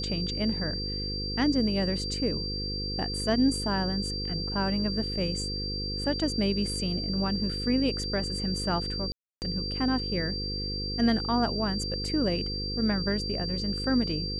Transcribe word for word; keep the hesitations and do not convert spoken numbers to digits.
change in her, and in the others too, that sudden silence and clouding of the face, such as may be seen in one who freely expresses himself to a person who cannot hear, and then all at once, but too late, remembers the other's infirmity,